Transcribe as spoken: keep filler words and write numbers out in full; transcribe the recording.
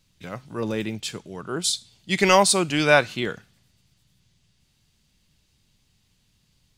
you know, relating to orders. You can also do that here.